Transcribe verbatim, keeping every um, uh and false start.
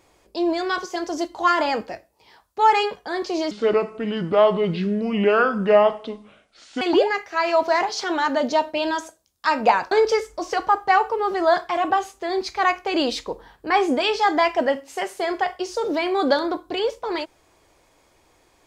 em mil novecentos e quarenta. Porém, antes de ser apelidada de Mulher Gato, Selina Kyle era chamada de apenas a Gata. Antes, o seu papel como vilã era bastante característico, mas desde a década de sessenta isso vem mudando, principalmente